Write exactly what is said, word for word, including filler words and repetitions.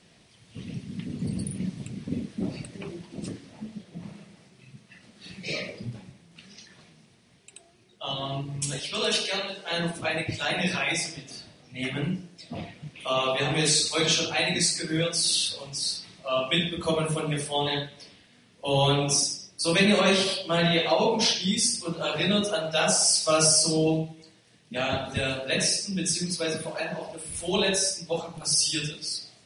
Ähm, ich würde euch gerne auf eine kleine Reise mitnehmen. Äh, wir haben jetzt heute schon einiges gehört und äh, mitbekommen von hier vorne. Und so, wenn ihr euch mal die Augen schließt und erinnert an das, was so ja, in der letzten, beziehungsweise vor allem auch der vorletzten Woche passiert ist.